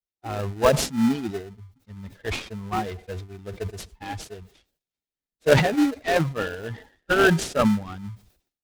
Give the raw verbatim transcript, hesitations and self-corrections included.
of what's needed in the Christian life as we look at this passage. So have you ever heard someone